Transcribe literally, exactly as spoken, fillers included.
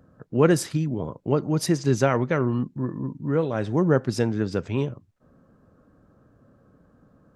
What does he want? What What's his desire? We got to re- realize we're representatives of him.